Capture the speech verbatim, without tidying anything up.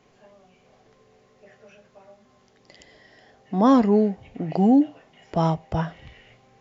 мару гу папа